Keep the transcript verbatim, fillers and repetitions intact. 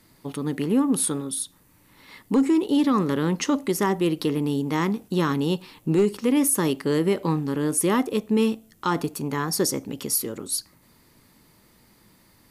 olduğunu biliyor musunuz? Bugün İranlıların çok güzel bir geleneğinden, yani büyüklere saygı ve onları ziyaret etme adetinden söz etmek istiyoruz.